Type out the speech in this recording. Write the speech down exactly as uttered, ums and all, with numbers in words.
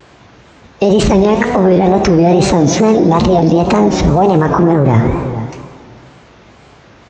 Erizainak ohigaratu behar izan zuen larrialdietan zegoen emakume hura.